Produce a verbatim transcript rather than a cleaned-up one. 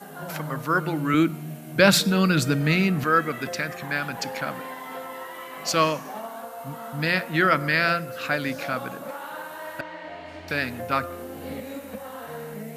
from a verbal root, best known as the main verb of the tenth commandment, to covet. So, man, you're a man highly coveted. Thing, Doctor